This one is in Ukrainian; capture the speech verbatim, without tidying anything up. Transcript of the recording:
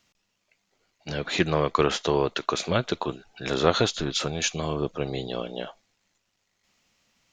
Необхідно використовувати косметику для захисту від сонячного випромінювання.